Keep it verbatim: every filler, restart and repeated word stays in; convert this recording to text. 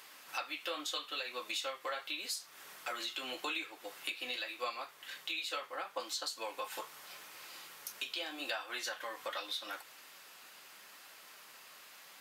আবৃত অঞ্চলটো লাগিব বিশৰ পৰা ত্ৰিশ আৰু যেটো মুকলি হ'ব এখিনি লাগিব আমাক ত্ৰিশৰ পৰা পঞ্চাশ বৰ্গ ফুট এতিয়া আমি গাহৰি জাতৰ ওপৰত আলোচনা